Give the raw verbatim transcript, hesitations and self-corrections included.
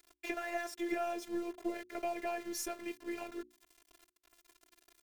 Can I ask you guys real quick about a guy who's seventy-three hundred?